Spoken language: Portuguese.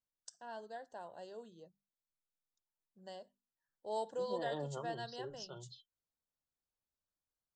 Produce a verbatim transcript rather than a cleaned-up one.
Ah, lugar tal. Aí eu ia, né? Ou pro lugar que É, eu tiver na realmente minha mente. interessante.